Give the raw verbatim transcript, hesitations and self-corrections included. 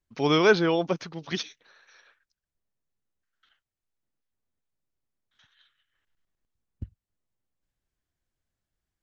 Pour de vrai, j'ai vraiment pas tout compris.